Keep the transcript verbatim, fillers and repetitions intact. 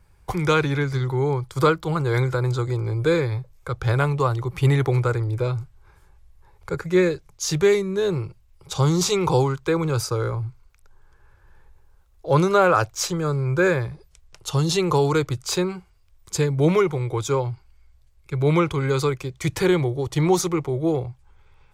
봉다리를 들고 두 달 동안 여행을 다닌 적이 있는데, 그러니까 배낭도 아니고 비닐봉다리입니다. 그러니까 그게 집에 있는 전신 거울 때문이었어요. 어느 날 아침이었는데 전신 거울에 비친 제 몸을 본 거죠. 몸을 돌려서 이렇게 뒤태를 보고 뒷모습을 보고